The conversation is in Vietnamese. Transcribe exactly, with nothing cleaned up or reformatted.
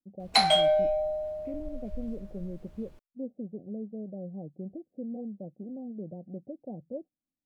Trong quá trình điều trị, kỹ năng và kinh nghiệm của người thực hiện, việc sử dụng laser đòi hỏi kiến thức chuyên môn và kỹ năng để đạt được kết quả tốt.